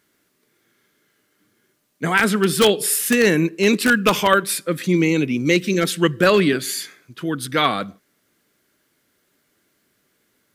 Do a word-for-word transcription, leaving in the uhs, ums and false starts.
Now, as a result, sin entered the hearts of humanity, making us rebellious towards God.